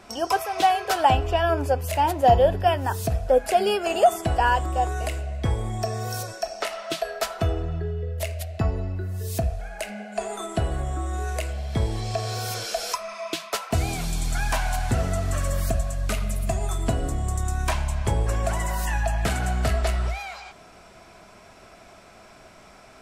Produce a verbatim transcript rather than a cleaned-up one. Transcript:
Video पसंद आए तो लाइक शेयर और सब्सक्राइब जरूर करना। तो चलिए वीडियो स्टार्ट करते हैं।